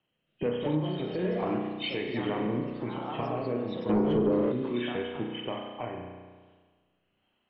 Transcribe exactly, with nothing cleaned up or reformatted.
Das Bundeskartellamt stellt die Sammlung und die Zahl der Informationen durch Facebook stark ein.